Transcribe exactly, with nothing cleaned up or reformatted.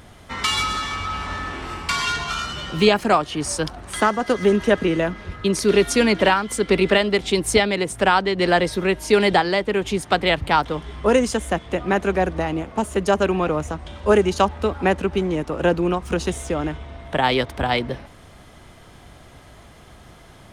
Via Frocis. Sabato venti aprile. Insurrezione trans per riprenderci insieme le strade della resurrezione dall'eterocis patriarcato. Ore diciassette, metro Gardenie, passeggiata rumorosa. Ore diciotto, metro Pigneto, raduno, processione. Pride Pride.